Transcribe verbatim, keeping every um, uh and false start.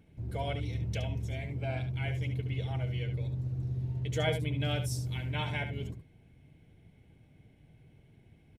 gaudy and dumb thing that I think could be on a vehicle. It drives me nuts. I'm not happy with